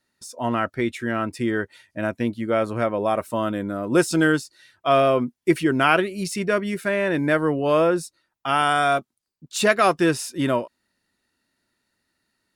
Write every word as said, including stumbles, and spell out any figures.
on our Patreon tier, and I think you guys will have a lot of fun. And uh, listeners, um, if you're not an E C W fan and never was, uh, check out this, you know,